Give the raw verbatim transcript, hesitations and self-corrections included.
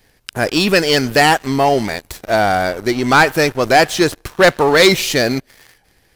uh, even in that moment, uh, that you might think, well, that's just preparation